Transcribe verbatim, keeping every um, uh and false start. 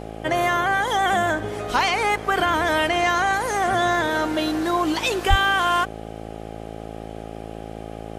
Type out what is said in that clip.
हाय पुराणिया मैनू लहंगा